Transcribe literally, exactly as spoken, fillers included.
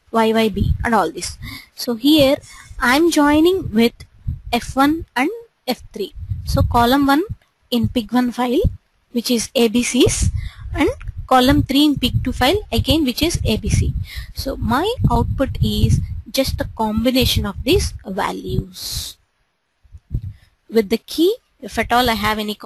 Y Y B and all this. So here I am joining with F one and F three. So column one in pig one file, which is A B Cs, and column three in pig two file again, which is A B C. So my output is just a combination of these values with the key. If at all I have any